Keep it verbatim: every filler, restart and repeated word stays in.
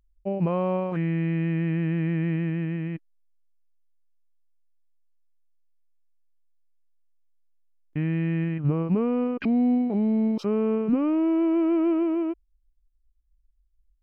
이름은 두우스는